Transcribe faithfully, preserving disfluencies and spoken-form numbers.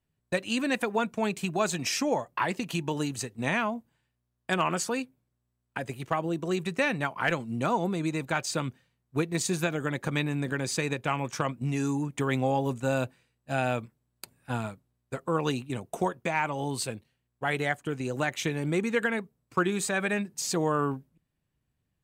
that even if at one point he wasn't sure, I think he believes it now. And honestly, I think he probably believed it then. Now, I don't know. Maybe they've got some witnesses that are going to come in and they're going to say that Donald Trump knew during all of the uh, uh, the early, you know, court battles and right after the election. And maybe they're going to produce evidence or